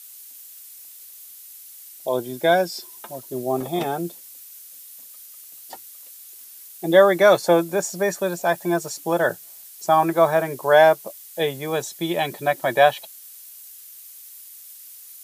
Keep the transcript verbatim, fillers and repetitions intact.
Apologies guys, working one hand. And there we go. So this is basically just acting as a splitter. So I'm going to go ahead and grab a U S B and connect my dash cam.